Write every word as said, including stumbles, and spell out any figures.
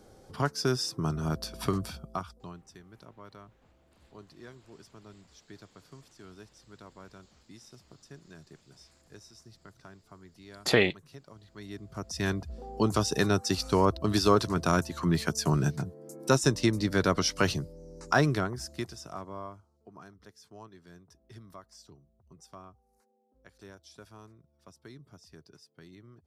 Praxis, man hat fünf, acht, neun, zehn Mitarbeiter und irgendwo ist man dann später bei fünfzig oder sechzig Mitarbeitern. Wie ist das Patientenerlebnis? Es ist nicht mehr klein familiär, okay. Man kennt auch nicht mehr jeden Patient und was ändert sich dort und wie sollte man da die Kommunikation ändern? Das sind Themen, die wir da besprechen. Eingangs geht es aber um ein Black Swan Event im Wachstum und zwar erklärt Stefan, was bei ihm passiert ist. Bei ihm